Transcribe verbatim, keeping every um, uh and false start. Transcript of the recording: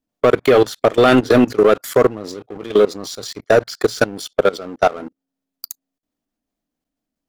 perquè els parlants hem trobat formes de cobrir les necessitats que se'ns presentaven.